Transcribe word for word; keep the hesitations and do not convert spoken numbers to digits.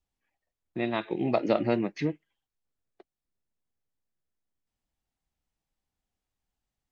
nên là cũng bận rộn hơn một chút.